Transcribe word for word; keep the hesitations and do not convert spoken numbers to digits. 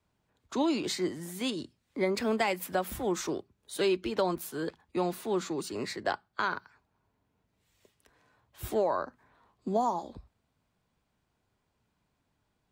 主语是 the 人称代词的复数，所以 be 动词用复数形式的 are。 four wall